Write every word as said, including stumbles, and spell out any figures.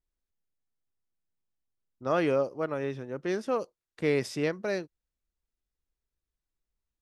No, yo, bueno, Jason, yo pienso que siempre,